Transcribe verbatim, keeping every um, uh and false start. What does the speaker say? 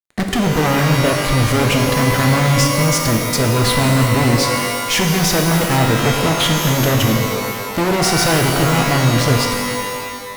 Kept to the blind but convergent and harmonious instincts of the swarm of bees should be suddenly added reflection and judgment. The little society could not long exist.